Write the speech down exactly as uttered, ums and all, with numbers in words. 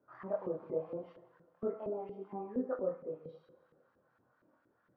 هر اردیبهشت پر انرژی ترین روز اردیبهشت